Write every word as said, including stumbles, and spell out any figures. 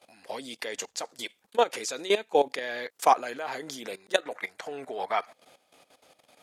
唔可以繼續執業。咁啊，其實呢一個嘅法例咧喺二零一六年通過噶。